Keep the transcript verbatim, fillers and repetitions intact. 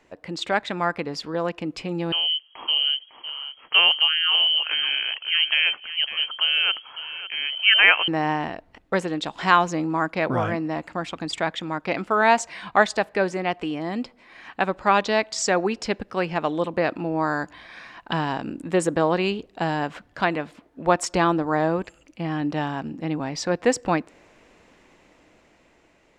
The construction market is really continuing. The residential housing market, right. We're in the commercial construction market. And for us, our stuff goes in at the end of a project. So we typically have a little bit more um, visibility of kind of what's down the road. And um, anyway, so at this point,